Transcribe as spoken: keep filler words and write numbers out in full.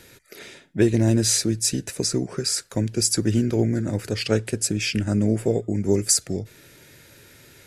Wegen eines Suizidversuches kommt es zu Behinderungen auf der Strecke zwischen Hannover und Wolfsburg.